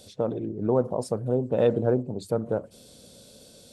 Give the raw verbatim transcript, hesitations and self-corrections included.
اللي هو انت اصلا، هل انت قابل، هل انت مستمتع؟